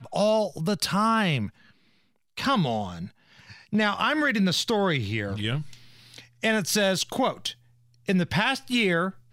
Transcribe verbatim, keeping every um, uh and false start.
all the time. Come on. Now, I'm reading the story here. Yeah. And it says, quote, in the past year,